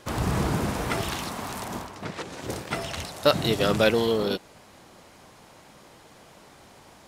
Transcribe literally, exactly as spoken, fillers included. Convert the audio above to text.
Ah, il y avait un ballon. Euh...